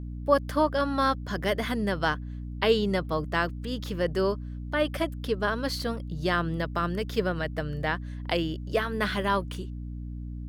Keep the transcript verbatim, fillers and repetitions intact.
ꯄꯣꯠꯊꯣꯛ ꯑꯃ ꯐꯒꯠꯍꯟꯅꯕ ꯑꯩꯅ ꯄꯥꯎꯇꯥꯛ ꯄꯤꯈꯤꯕꯗꯨ ꯄꯥꯏꯈꯠꯈꯤꯕ ꯑꯃꯁꯨꯡ ꯌꯥꯝꯅ ꯄꯥꯝꯅꯈꯤꯕ ꯃꯇꯝꯗ ꯑꯩ ꯌꯥꯝꯅ ꯍꯔꯥꯎꯈꯤ ꯫